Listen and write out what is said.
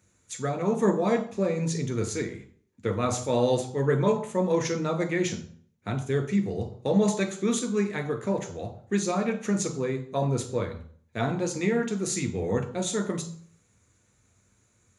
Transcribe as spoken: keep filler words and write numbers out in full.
ran over wide plains into the sea. Their last falls were remote from ocean navigation, and their people, almost exclusively agricultural, resided principally on this plain, and as near to the seaboard as circumstances